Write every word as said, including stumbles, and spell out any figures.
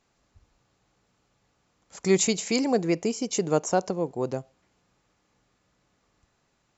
включить фильмы две тысячи двадцатого года